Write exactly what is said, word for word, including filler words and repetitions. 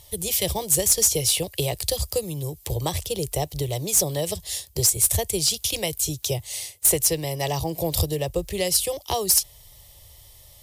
différentes associations et acteurs communaux pour marquer l'étape de la mise en œuvre de ces stratégies climatiques. Cette semaine, à la rencontre de la population, a aussi